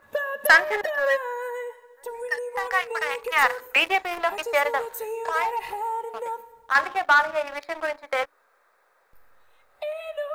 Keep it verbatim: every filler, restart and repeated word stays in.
బీజేపీలోకి చేరడం అందుకే బాలయ్య ఈ విషయం గురించి